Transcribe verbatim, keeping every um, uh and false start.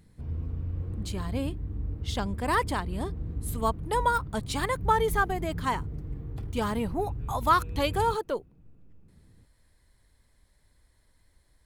જ્યારે શંકરાચાર્ય સ્વપ્નમાં અચાનક મારી સામે દેખાયા ત્યારે હું અવાક થઈ ગયો હતો!